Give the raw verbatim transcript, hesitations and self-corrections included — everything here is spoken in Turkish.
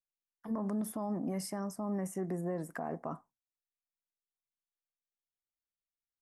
Ama bunu son yaşayan son nesil bizleriz galiba.